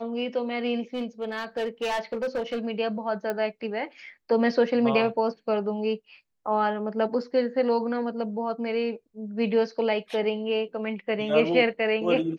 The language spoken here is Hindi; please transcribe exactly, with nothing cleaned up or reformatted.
होंगी तो मैं रील्स वील्स बना करके, आजकल तो सोशल मीडिया बहुत ज्यादा एक्टिव है, तो मैं सोशल मीडिया पे हाँ। पोस्ट कर दूंगी। और मतलब उसके से लोग ना मतलब बहुत मेरे वीडियोस को लाइक करेंगे, कमेंट यार करेंगे, वो शेयर वो करेंगे।